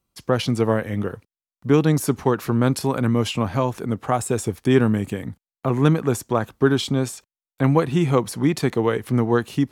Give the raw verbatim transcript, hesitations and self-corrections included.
expressions of our anger. Building support for mental and emotional health in the process of theater making, a limitless Black Britishness, and what he hopes we take away from the work he